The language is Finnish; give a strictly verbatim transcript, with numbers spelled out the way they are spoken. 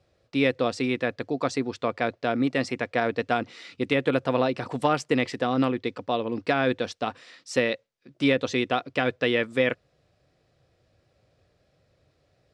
tietoa siitä, että kuka sivustoa käyttää, miten sitä käytetään ja tietyllä tavalla ikään kuin vastineeksi sitä analytiikkapalvelun käytöstä se tieto siitä käyttäjien verkkoon